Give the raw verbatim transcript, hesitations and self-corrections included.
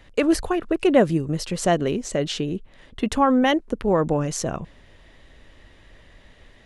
"It was quite wicked of you, Mister Sedley," said she, "to torment the poor boy so."